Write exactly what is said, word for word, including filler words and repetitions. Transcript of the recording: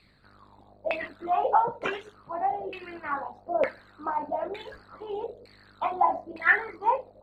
En playoffs fueron eliminadas por Miami Heat en las finales de